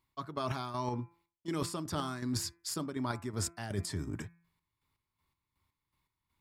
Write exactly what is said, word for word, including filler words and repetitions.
talk about how, you know, sometimes somebody might give us attitude.